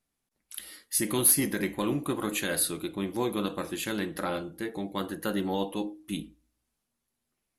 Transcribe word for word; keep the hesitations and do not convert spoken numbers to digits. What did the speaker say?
Si consideri qualunque processo che coinvolga una particella entrante con quantità di moto "p".